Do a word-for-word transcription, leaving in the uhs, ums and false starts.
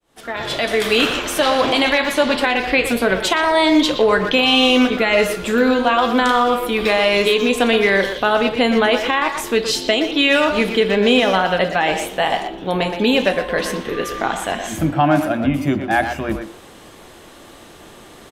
Scratch every week. So in every episode we try to create some sort of challenge or game. You guys drew Loudmouth. You guys gave me some of your bobby pin life hacks, which thank you. You've given me a lot of advice that will make me a better person through this process. Some comments on YouTube actually